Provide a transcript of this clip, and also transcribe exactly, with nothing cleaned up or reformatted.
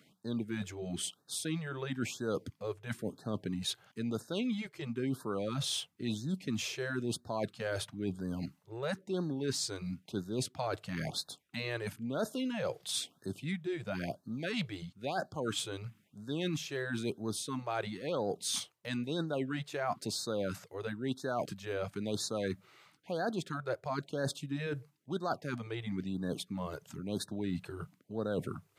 individuals, senior leadership of different companies. And the thing you can do for us is you can share this podcast with them. Let them listen to this podcast. And if nothing else, if you do that, maybe that person then shares it with somebody else, and then they reach out to Seth or they reach out to Jeff and they say, hey, I just heard that podcast you did. We'd like to have a meeting with you next month or next week or whatever.